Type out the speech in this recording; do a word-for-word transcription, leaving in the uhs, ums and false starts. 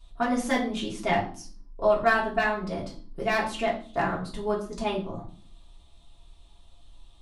On a sudden she stepped, or rather bounded, with outstretched arms towards the table.